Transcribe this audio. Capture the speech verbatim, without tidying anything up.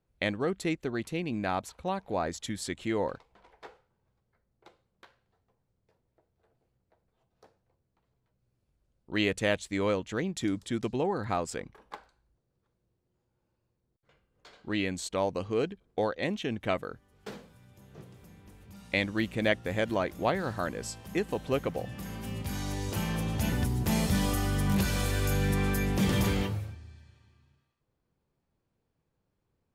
and rotate the retaining knobs clockwise to secure. Reattach the oil drain tube to the blower housing. Reinstall the hood or engine cover. And reconnect the headlight wire harness if applicable.